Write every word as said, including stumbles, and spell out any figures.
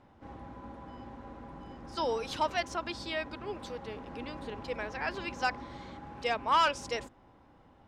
So, ich hoffe, jetzt habe ich hier genug zu, de genug zu dem Thema gesagt. Also, wie gesagt, der Mars, der